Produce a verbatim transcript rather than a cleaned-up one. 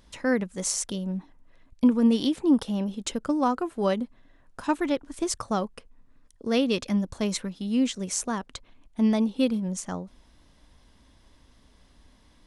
heard of this scheme, and when the evening came he took a log of wood, covered it with his cloak, laid it in the place where he usually slept, and then hid himself.